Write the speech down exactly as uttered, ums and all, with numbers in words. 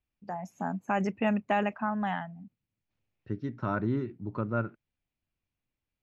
dersen. Sadece piramitlerle kalma yani. Peki tarihi bu kadar